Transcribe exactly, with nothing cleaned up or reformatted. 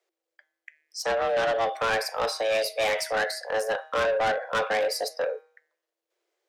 Several notable products also use VxWorks as the onboard operating system.